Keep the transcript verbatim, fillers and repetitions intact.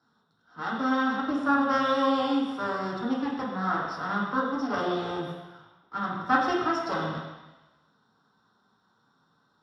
Hi there, happy Saturday. So twenty-fifth of March, and our thought for today is, um, it's actually a question.